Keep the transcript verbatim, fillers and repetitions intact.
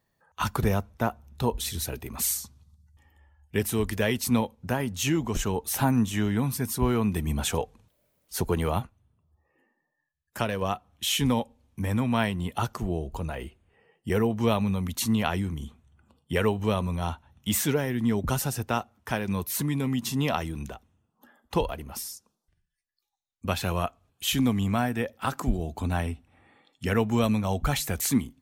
悪であったと記されています。列王記第一の第じゅうご章さんじゅうよん節を読んでみましょう。そこには、彼は主の目の前に悪を行い、ヤロブアムの道に歩み、ヤロブアムがイスラエルに犯させた彼の罪の道に歩んだとあります。バシャは主の御前で悪を行い、ヤロブアムが犯した罪、